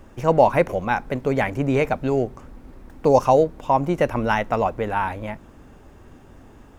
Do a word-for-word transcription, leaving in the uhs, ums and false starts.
ที่เขาบอกให้ผมอ่ะเป็นตัวอย่างที่ดีให้กับลูกตัวเขาพร้อมที่จะทำลายตลอดเวลาอย่างเงี้ย